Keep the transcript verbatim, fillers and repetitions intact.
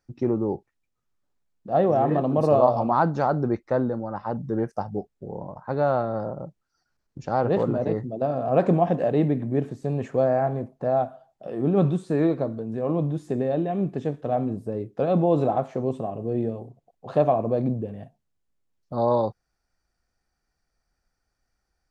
كيلو دول. ايوه يا عم، انا زهقت بصراحة، مره وما عادش حد بيتكلم ولا حد بيفتح بقه حاجة. مش عارف اقول رخمه لك ايه. رخمه. لا، راكب مع واحد قريبي كبير في السن شويه يعني بتاع، يقول لي ما تدوس ليه كان بنزين، اقول له ما تدوس ليه، قال لي يا عم انت شايف الطريق عامل ازاي، الطريق بوظ العفشه بوظ العربيه، وخايف على العربيه جدا يعني. اه